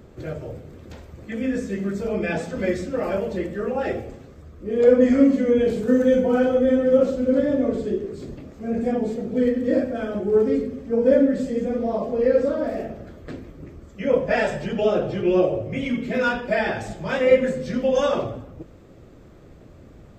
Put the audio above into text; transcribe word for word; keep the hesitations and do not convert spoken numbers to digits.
Temple. Give me the secrets of a master mason, or I will take your life. It behooves you in this rude and violent manner thus to demand no secrets. When the temple's completed, if found worthy, you'll then receive them lawfully as I have. You have passed Jubal Jubalo. Me you cannot pass. My name is Jubalum.